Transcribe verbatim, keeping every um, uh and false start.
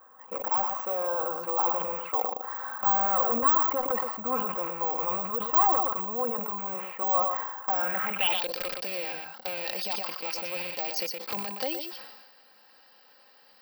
якраз з лазерним шоу. У нас якось дуже давно воно не звучало, тому я думаю, що нагадати про те, як, власне, виглядає цей Прометей,